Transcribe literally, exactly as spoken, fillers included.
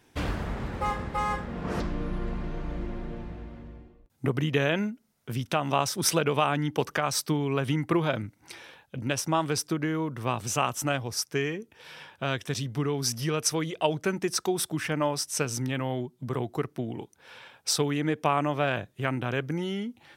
Dobrý den, vítám vás u sledování podcastu Levým pruhem. Dnes mám ve studiu dva vzácné hosty, kteří budou sdílet svoji autentickou zkušenost se změnou broker poolu. Jsou jimi pánové Jan Darebný,